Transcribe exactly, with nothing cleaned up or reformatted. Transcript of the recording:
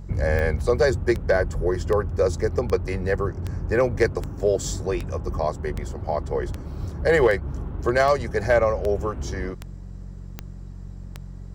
And sometimes Big Bad Toy Store does get them, but they never, they don't get the full slate of the Cos Babies from Hot Toys. Anyway, for now, you can head on over to